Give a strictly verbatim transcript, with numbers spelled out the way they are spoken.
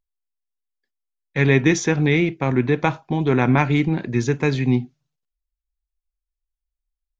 Elle est décernée par le département de la Marine des États-Unis.